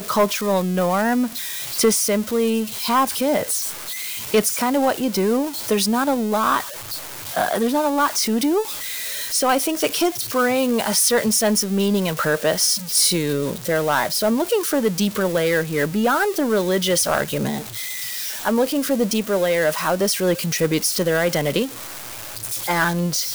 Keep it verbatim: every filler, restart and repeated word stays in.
cultural norm to simply have kids. It's kind of what you do. There's not a lot, uh, there's not a lot to do. So I think that kids bring a certain sense of meaning and purpose to their lives. So I'm looking for the deeper layer here, beyond the religious argument. I'm looking for the deeper layer of how this really contributes to their identity and